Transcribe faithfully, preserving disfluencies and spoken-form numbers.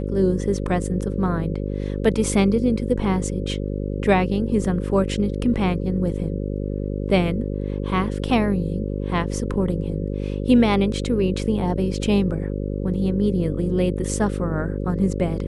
lose his presence of mind, but descended into the passage, dragging his unfortunate companion with him. Then, half carrying, half supporting him, he managed to reach the abbé's chamber, when he immediately laid the sufferer on his bed.